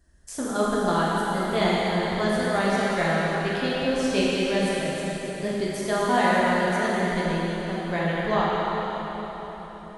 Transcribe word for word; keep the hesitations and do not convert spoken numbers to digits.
Some open lots, and then, on a pleasant rise of ground, became to a stately residence, lifted still higher on its underpinning of granite block.